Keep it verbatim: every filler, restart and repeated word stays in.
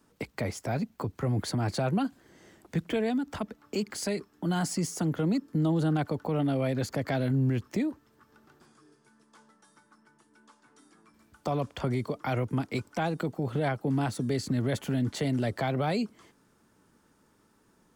एक्काइस तारिकको प्रमुख समाचारमा भिक्टोरियामा थप एक सय उनासी सङ्क्रमित नौजनाको कोरोना भाइरसका कारण मृत्यु, तलब ठगीको आरोपमा एक तारको कुखुराको मासु बेच्ने रेस्टुरेन्ट चेनलाई कारबाही,